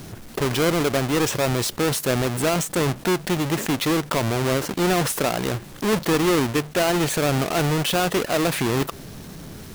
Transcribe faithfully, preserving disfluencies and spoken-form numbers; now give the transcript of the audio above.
Quel giorno le bandiere saranno esposte a mezz'asta in tutti gli edifici del Commonwealth in Australia. Ulteriori dettagli saranno annunciati alla fine di